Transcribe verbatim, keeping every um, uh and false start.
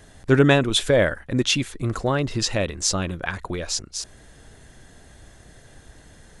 Their demand was fair, and the chief inclined his head in sign of acquiescence.